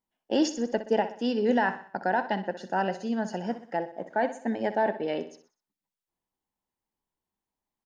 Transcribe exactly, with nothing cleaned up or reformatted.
Eesti võtab direktiivi üle, aga rakendab seda alles viimasel hetkel, et kaitsta meie tarbijaid.